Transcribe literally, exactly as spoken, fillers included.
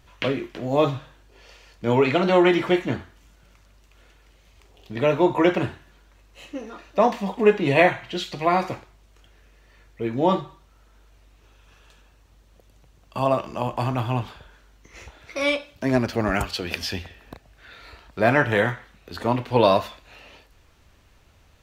Right, what? No, you're going to do it really quick now. You got a good grip in it. No. Don't fuck rip your hair, just the plaster. Right, one. Hold on, hold on, hold on. I'm going to turn around so you can see. Leonard here is going to pull off